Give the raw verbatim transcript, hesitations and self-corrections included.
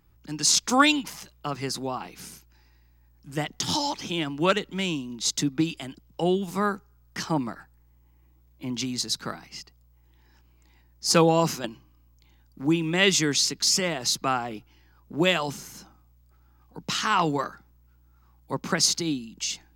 and the strength of his wife that taught him what it means to be an overcomer in Jesus Christ. So often, we measure success by wealth or power or prestige.